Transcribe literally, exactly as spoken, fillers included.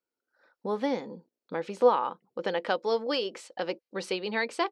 Well then, Murphy's Law, within a couple of weeks of receiving her acceptance,